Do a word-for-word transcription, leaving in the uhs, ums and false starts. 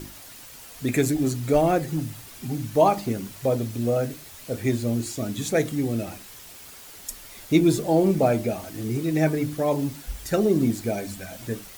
because it was God who, who bought him by the blood of his own son, just like you and I. He was owned by God, and he didn't have any problem telling these guys that, that